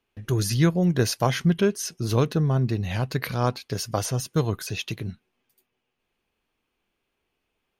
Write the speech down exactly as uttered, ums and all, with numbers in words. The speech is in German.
Bei der Dosierung des Waschmittels sollte man den Härtegrad des Wassers berücksichtigen.